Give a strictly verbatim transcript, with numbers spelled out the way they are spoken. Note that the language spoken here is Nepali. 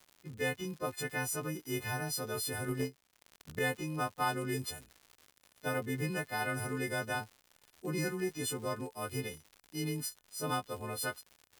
ब्याटिङ पक्षका सबै एघार सदस्यहरूले ब्याटिङमा पालो लिन्छन्, तर विभिन्न कारणहरूले गर्दा उनीहरूले त्यसो गर्नु अघि नै इनिङ्स समाप्त हुन सक्छ।